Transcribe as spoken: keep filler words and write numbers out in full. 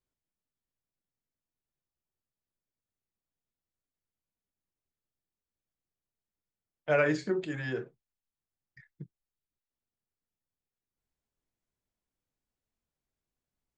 Era isso que eu queria.